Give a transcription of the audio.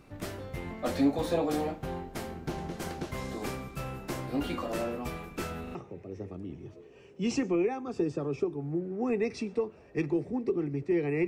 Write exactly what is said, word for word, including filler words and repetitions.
아転校生の거든요. 또 연기 carnaval. Para esas familias. Y ese programa se desarrolló con un buen éxito en conjunto con el Ministerio de Ganadería.